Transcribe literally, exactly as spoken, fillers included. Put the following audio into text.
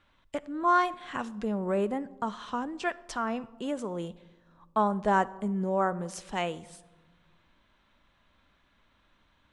It might have been written a hundred times easily on that enormous face.